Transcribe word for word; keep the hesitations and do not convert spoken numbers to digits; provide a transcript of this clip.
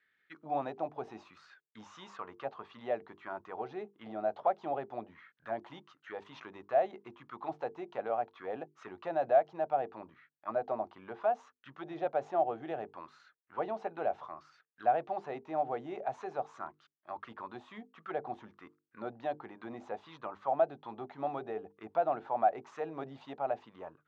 Où en est ton processus? Ici, sur les quatre filiales que tu as interrogées, il y en a trois qui ont répondu. D'un clic, tu affiches le détail et tu peux constater qu'à l'heure actuelle, c'est le Canada qui n'a pas répondu. En attendant qu'il le fasse, tu peux déjà passer en revue les réponses. Voyons celle de la France. La réponse a été envoyée à seize heures cinq. En cliquant dessus, tu peux la consulter. Note bien que les données s'affichent dans le format de ton document modèle et pas dans le format Excel modifié par la filiale.